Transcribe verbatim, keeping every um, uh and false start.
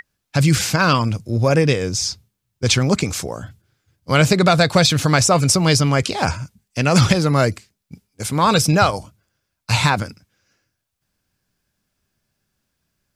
Have you found what it is that you're looking for? When I think about that question for myself, in some ways I'm like, yeah. In other ways I'm like, if I'm honest, no, I haven't.